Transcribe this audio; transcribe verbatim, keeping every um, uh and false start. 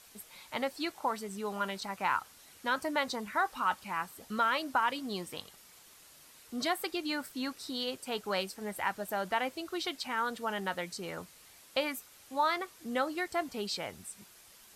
and a few courses you'll want to check out, not to mention her podcast, Mind Body Musing. Just to give you a few key takeaways from this episode that I think we should challenge one another to is, one, know your temptations.